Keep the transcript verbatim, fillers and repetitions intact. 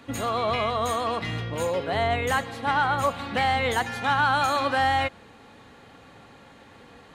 Oh bella ciao, bella ciao, bella